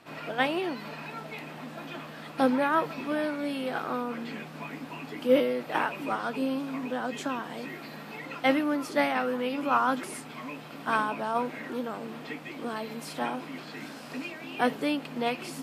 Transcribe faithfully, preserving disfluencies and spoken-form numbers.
but I am. I'm not really um good at vlogging, but I'll try. Every Wednesday I will be making vlogs uh, about, you know, life and stuff. I think next